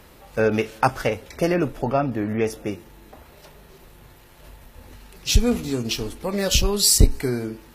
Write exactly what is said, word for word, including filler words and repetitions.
Euh, mais après, quel est le programme de l'U S P? Je vais vous dire une chose. Première chose, c'est que